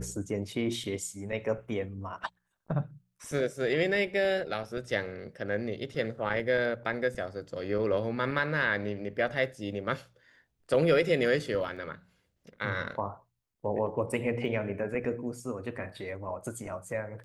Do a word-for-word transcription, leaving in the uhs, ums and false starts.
时间去学习那个编码。是是，因为那个老实讲，可能你一天花一个半个小时左右，然后慢慢啊，你你不要太急，你慢，总有一天你会学完的嘛。嗯，啊，哇，我我我今天听了你的这个故事，我就感觉哇，我自己好像